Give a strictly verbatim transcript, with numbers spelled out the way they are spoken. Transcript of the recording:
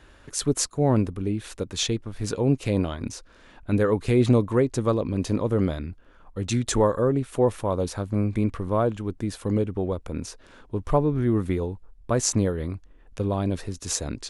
rejects with scorn the belief that the shape of his own canines and their occasional great development in other men are due to our early forefathers having been provided with these formidable weapons, will probably reveal, by sneering, the line of his descent.